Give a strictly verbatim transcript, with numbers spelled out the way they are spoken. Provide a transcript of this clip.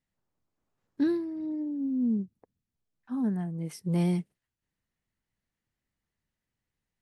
うーん。そうなんですね。